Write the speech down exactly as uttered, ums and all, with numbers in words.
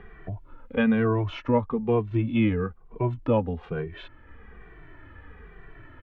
An arrow struck above the ear of Doubleface.